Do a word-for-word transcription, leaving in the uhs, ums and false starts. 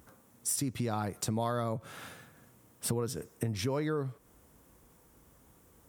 C P I tomorrow. So what is it? Enjoy your